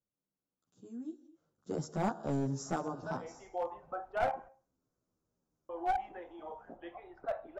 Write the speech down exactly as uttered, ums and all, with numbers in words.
Kiwi, Jetstar and Salonpas। Antibodies बन जाए तो रोगी नहीं हो, लेकिन इसका